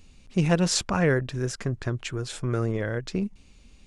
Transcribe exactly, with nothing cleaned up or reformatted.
He had aspired to this contemptuous familiarity.